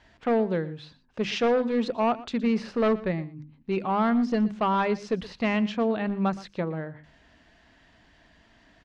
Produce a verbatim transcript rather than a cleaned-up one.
Shoulders. The shoulders ought to be sloping, the arms and thighs substantial and muscular.